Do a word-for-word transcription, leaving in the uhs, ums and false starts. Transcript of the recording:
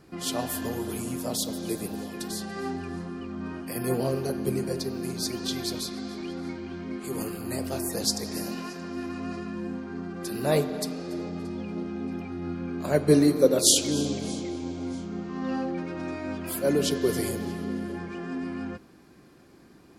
shall flow rivers of living waters. Anyone that believeth in me, said Jesus, he will never thirst again. Tonight, I believe that as you fellowship with him,